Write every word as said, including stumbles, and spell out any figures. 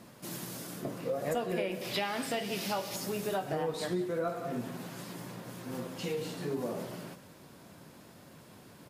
It's okay. John said he'd help sweep it up after. We'll sweep it up and we'll change to uh,